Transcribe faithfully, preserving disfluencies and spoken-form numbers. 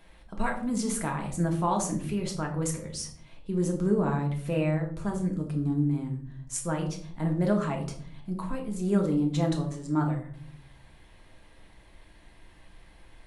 Apart from his disguise and the false and fierce black whiskers, he was a blue-eyed, fair, pleasant-looking young man, slight and of middle height, and quite as yielding and gentle as his mother.